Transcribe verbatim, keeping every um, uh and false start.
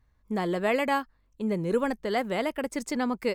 நல்ல வேளைடா, இந்த நிறுவனத்துல வேலை கிடைச்சிருச்சு நமக்கு.